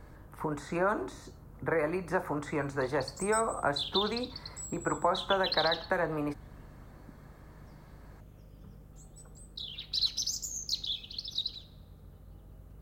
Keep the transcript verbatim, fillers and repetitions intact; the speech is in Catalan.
Funcions: realitza funcions de gestió, estudi i proposta de caràcter administratiu.